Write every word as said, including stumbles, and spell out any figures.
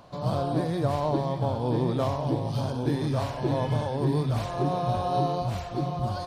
Ali ya Mawla, Ali ya Mawla.